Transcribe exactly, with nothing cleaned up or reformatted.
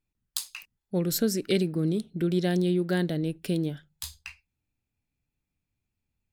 Olusozi Elgon luliraanye Uganda ne Kenya.